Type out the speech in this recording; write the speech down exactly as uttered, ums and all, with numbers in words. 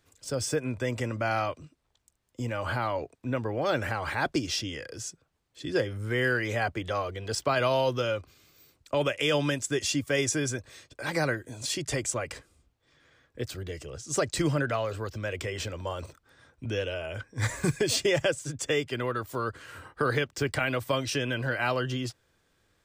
So sitting thinking about, you know, how, number one, how happy she is. She's a very happy dog. And despite all the, all the ailments that she faces, and I got her, she takes like, it's ridiculous. It's like two hundred dollars worth of medication a month that uh, she has to take in order for her hip to kind of function and her allergies.